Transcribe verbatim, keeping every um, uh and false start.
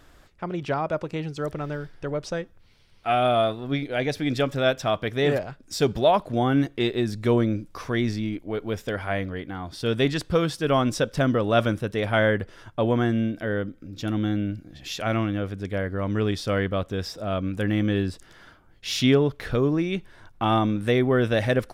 how many job applications are open on their, their website? Uh, we I guess we can jump to that topic. They have, yeah. So Block One is going crazy with, with their hiring right now. So they just posted on September eleventh that they hired a woman or gentleman. I don't know if it's a guy or girl. I'm really sorry about this. Um, their name is Sheil Kohli. Um, they were the head of